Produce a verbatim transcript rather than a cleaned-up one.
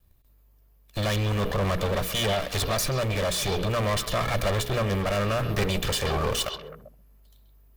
La immunocromatografia es basa en la migració d'una mostra a través d'una membrana de nitrocel·lulosa.